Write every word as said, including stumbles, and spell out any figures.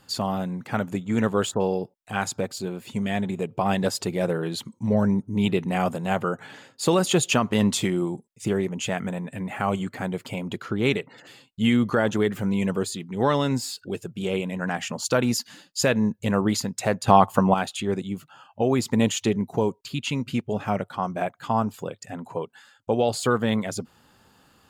on kind of the universal aspects of humanity that bind us together is more needed now than ever. So let's just jump into Theory of Enchantment and, and how you kind of came to create it. You graduated from the University of New Orleans with a B A in International Studies, said in, in a recent TED Talk from last year that you've always been interested in, quote, teaching people how to combat conflict, end quote. But while serving as a